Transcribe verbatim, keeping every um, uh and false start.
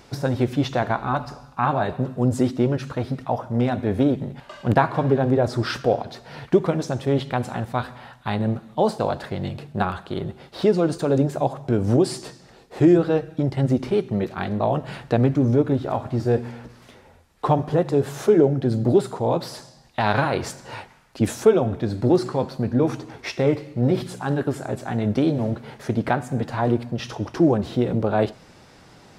muss dann hier viel stärker Art arbeiten und sich dementsprechend auch mehr bewegen. Und da kommen wir dann wieder zu Sport. Du könntest natürlich ganz einfach einem Ausdauertraining nachgehen. Hier solltest du allerdings auch bewusst höhere Intensitäten mit einbauen, damit du wirklich auch diese komplette Füllung des Brustkorbs erreichst. Die Füllung des Brustkorbs mit Luft stellt nichts anderes als eine Dehnung für die ganzen beteiligten Strukturen hier im Bereich